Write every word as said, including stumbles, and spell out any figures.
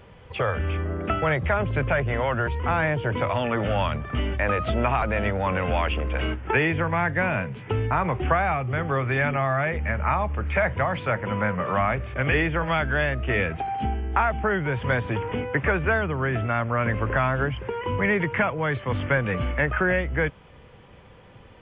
Church. When it comes to taking orders, I answer to only one, and it's not anyone in Washington. These are my guns. I'm a proud member of the N R A, and I'll protect our Second Amendment rights. And these are my grandkids. I approve this message because they're the reason I'm running for Congress. We need to cut wasteful spending and create good